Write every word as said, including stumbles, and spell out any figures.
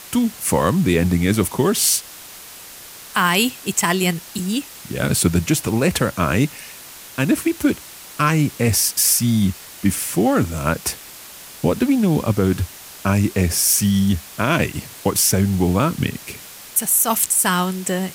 tu form, the ending is, of course, I, Italian I. Yeah, so the, just the letter I. And if we put I S C before that, what do we know about I S C I? What sound will that make? It's a soft sound. Uh,